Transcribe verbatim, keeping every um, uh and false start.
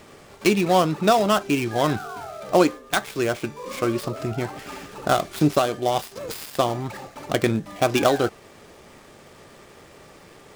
eighty-one. No, not eighty-one. Oh wait, actually I should show you something here. Uh, since I've lost some, I can have the Elder